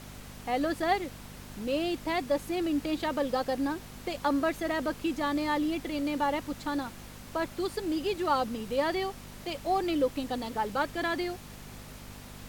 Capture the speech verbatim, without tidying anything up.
Hello sir! में इत्थै दस्सें मिंटें शा बलगा करनां ते अमृतसरै बक्खी जाने आह्लियें ट्रेनें बारै पुच्छा नां, पर तुस मिगी जोआब नेईं देआ दे ओ ते होरनें लोकें कन्नै गल्ल बात करा दे ओ।